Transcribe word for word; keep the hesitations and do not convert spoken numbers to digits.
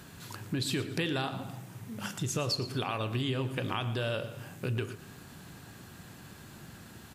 مسيو بيلا اختصاصه في العربية وكان عدى الدكتور